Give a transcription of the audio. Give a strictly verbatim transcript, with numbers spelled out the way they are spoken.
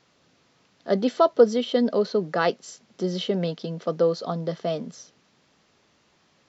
a default position also guides decision making for those on the fence